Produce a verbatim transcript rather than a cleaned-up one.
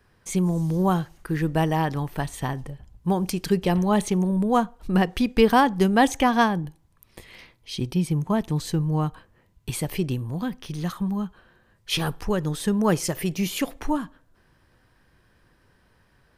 C'est mon moi que je balade en façade. Mon petit truc à moi, c'est mon moi, ma pipérade de mascarade. J'ai des émois dans ce moi, et ça fait des mois qu'il larmoie. J'ai un poids dans ce moi, et ça fait du surpoids.